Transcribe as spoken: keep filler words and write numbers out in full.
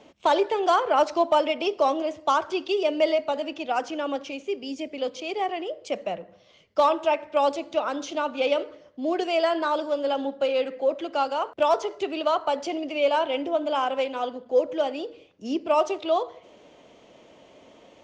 ఫలితంగా రాజగోపాల్ రెడ్డి కాంగ్రెస్ పార్టీకి ఎమ్మెల్యే పదవికి రాజీనామా చేసి బీజేపీలో చేరారని చెప్పారు. కాంట్రాక్ట్ ప్రాజెక్టు అంచనా వ్యయం మూడు వేల నాలుగు వందల ముప్పై ఏడు కోట్లు కాగా ప్రాజెక్టు విలువ పద్దెనిమిది వేల రెండు వందల అరవై నాలుగు కోట్లు అని, ఈ ప్రాజెక్టులో